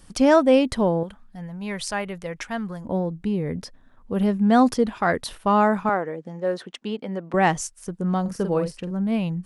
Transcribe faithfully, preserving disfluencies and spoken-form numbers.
The tale they told, and the mere sight of their trembling old beards, would have melted hearts far harder than those which beat in the breasts of the monks of Oyster le Main.